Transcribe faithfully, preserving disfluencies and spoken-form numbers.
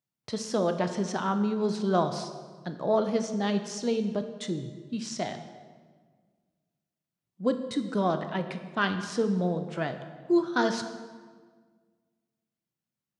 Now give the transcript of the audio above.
'Tis so that his army was lost, and all his knights slain but two, he said. Would to God I could find Sir Modred, who has